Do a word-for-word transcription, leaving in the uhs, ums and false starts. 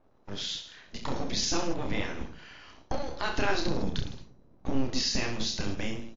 de corrupção no governo, um atrás do outro, como dissemos também